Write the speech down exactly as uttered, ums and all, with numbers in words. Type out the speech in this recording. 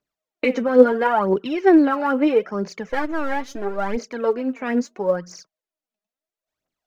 It will allow even longer vehicles to further rationalize the logging transports.